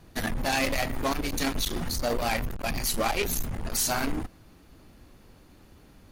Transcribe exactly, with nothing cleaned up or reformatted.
and died at Bondi Junction, survived by his wife, a son,